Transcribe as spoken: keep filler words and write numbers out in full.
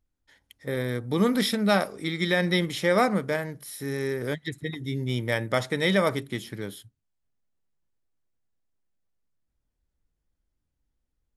Ee, bunun dışında ilgilendiğin bir şey var mı? Ben e, önce seni dinleyeyim. Yani başka neyle vakit geçiriyorsun?